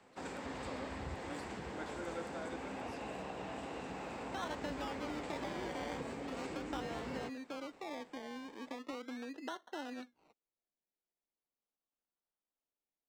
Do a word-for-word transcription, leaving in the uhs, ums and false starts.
Muito interessante, um conteúdo muito bacana.